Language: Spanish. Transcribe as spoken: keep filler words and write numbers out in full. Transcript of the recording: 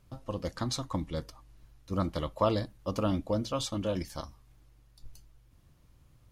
por descansos completos, durante los cuales otros encuentros son realizados.